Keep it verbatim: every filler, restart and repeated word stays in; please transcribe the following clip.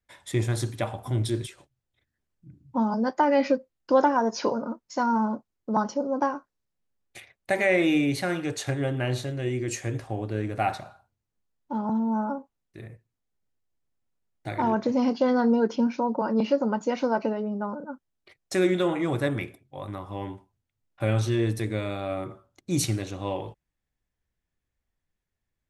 所以算是比较好控制的球。啊，那大概是多大的球呢？像网球那么大？大概像一个成人男生的一个拳头的一个大小，啊对，大概啊，就我之前还真的没有听说过。你是怎么接触到这个运动的呢？这个运动，因为我在美国，然后好像是这个疫情的时候。